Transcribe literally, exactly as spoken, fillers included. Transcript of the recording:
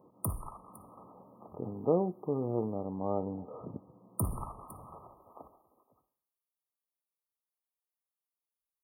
Скандал паранормальных.